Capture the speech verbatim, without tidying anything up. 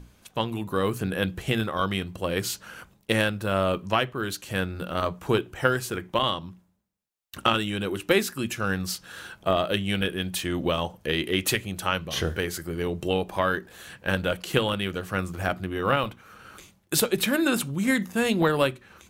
fungal growth and, and pin an army in place. And uh, Vipers can uh, put Parasitic Bomb on a unit, which basically turns uh, a unit into, well, a, a ticking time bomb. Sure. Basically, they will blow apart and uh, kill any of their friends that happen to be around. So it turned into this weird thing where, like,